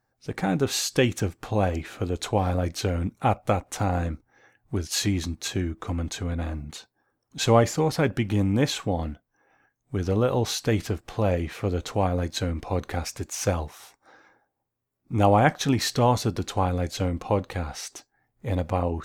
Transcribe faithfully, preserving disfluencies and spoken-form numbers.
the kind of state of play for the Twilight Zone at that time, with season two coming to an end. So I thought I'd begin this one with a little state of play for the Twilight Zone podcast itself. Now, I actually started the Twilight Zone podcast in about